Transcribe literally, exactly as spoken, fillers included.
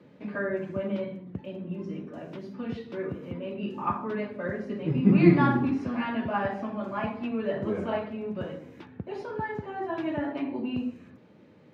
encourage women in music, like just push through it. It may be awkward at first, it may be weird not to be surrounded by someone like you or that looks yeah. like you, but there's some nice guys out here that I think will be